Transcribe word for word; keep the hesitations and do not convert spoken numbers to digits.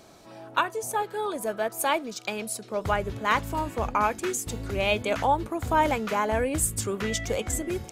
Artist Circle is a website which aims to provide a platform for artists to create their own profile and galleries through which to exhibit